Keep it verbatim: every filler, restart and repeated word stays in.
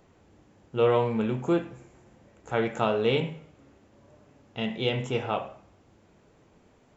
Lorong Melukut Karikal Lane and A M K Hub